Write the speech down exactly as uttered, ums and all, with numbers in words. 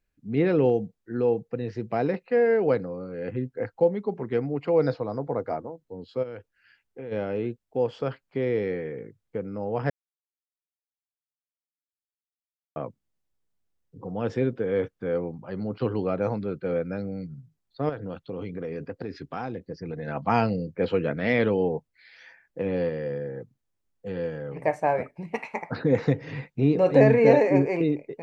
Mire, lo, lo principal es que, bueno, es, es cómico porque hay mucho venezolano por acá, ¿no? Entonces, eh, hay cosas que, que no vas a, ¿cómo decirte? Este, hay muchos lugares donde te venden, ¿sabes? Nuestros ingredientes principales, que si la harina pan, queso llanero, eh, eh, Ya sabe. y, No te rías. inte- el- in- el-